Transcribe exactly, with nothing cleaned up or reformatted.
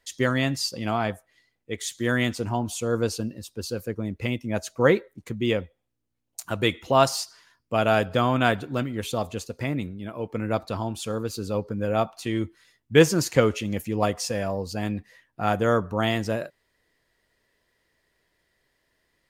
experience. You know, I've experience in home service and, and specifically in painting. That's great. It could be a, a big plus, but uh, don't uh, limit yourself just to painting. You know, open it up to home services, open it up to business coaching if you like sales. And uh, there are brands that